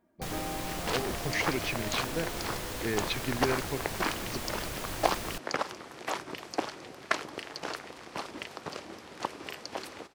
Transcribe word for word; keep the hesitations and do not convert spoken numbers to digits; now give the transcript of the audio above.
O koştur o çimin içinde. E, çekirgeleri korkutup zıplar.